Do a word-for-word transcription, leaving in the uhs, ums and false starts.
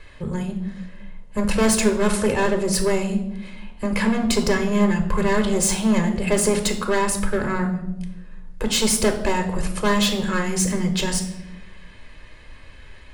and thrust her roughly out of his way, and coming to Diana, put out his hand as if to grasp her arm. But she stepped back with flashing eyes and a just